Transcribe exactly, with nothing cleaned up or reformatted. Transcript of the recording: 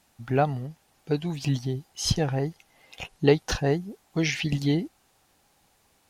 Blamont, Badouviller, Cirey, Leightreil, Hocheviller,